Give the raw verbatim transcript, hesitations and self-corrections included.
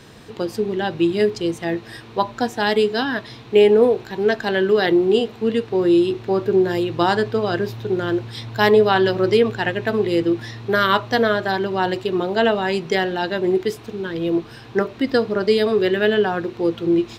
పశువులా behave చేశాడు. ఒక్కసారిగా నేను కన్న కలలు అన్నీ కూలిపోయి పోతున్నాయి. బాధతో అరుస్తున్నాను. కానీ వాళ్ళ హృదయం కరగటం లేదు. నా ఆప్తనాదాలు వాళ్ళకి మంగళ వాయిద్యాల్లాగా వినిపిస్తున్నాయేమో. నొప్పితో హృదయం వెలవెలలాడిపోతుంది.